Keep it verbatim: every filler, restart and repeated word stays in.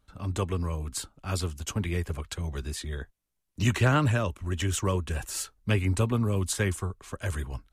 on Dublin roads as of the twenty-eighth of October this year. You can help reduce road deaths, making Dublin roads safer for everyone.